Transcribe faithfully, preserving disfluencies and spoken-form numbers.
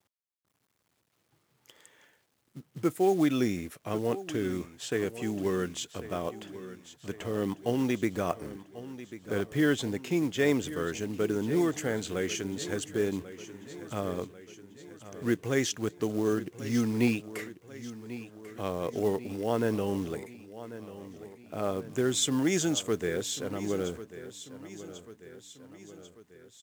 Before we leave, I want to say a few words about the term only begotten that appears in the King James Version, but in the newer translations has been uh, replaced with the word unique uh, or one and only. Uh, there's some reasons for this, and I'm going to